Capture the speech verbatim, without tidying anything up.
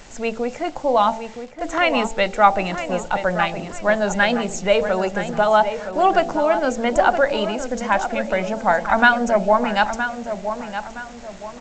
This week we could cool off we could the tiniest bit, dropping into those upper nineties. We're in those nineties today for Lake Isabella. A little bit cooler in those mid to upper eighties for Tehachapi and Fraser Park. Our mountains are warming up.